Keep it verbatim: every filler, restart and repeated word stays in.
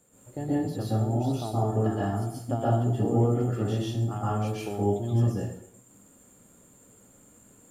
Ken is the most somber dance done to older tradition Irish folk music.